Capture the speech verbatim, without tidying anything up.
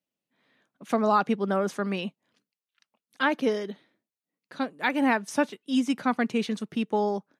from a lot of people notice from me. I could, I can have such easy confrontations with people